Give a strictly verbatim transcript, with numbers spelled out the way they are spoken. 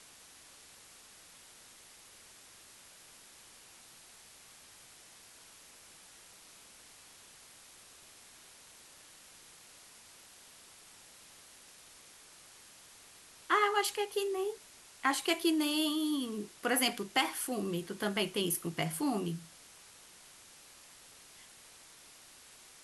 Ah, eu acho que é que nem. Acho que é que nem, por exemplo, perfume. Tu também tem isso com perfume?